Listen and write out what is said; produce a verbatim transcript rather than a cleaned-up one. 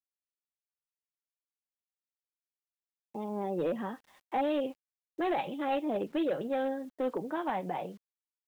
À, vậy hả? Ê, mấy bạn hay thì ví dụ như tui cũng có vài bạn